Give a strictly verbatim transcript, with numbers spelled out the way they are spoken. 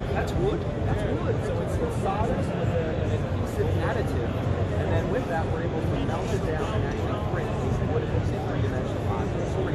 That's wood? That's yeah. wood. So it's, it's sawdust with a, an adhesive additive. And then with that, we're able to melt it down and actually print these wood in three-dimensional objects.